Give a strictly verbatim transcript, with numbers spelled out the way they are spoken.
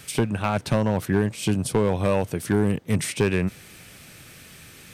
interested in high tunnel, if you're interested in soil health, if you're interested in